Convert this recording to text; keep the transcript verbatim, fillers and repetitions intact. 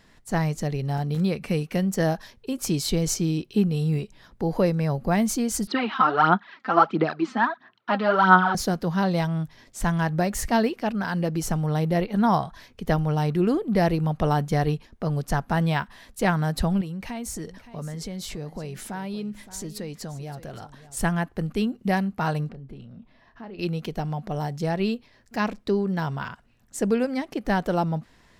在这里呢，您也可以跟着一起学习印尼语，不会没有关系是最好了。Kalau tidak bisa adalah suatu hal yang sangat baik sekali karena Anda bisa mulai dari nol. Kita mulai dulu dari mempelajari pengucapannya. 这样呢，从零开始，我们先学会发音是最重要的了， sangat penting dan paling penting. Hari ini kita mempelajari kartu nama. Sebelumnya kita telah mem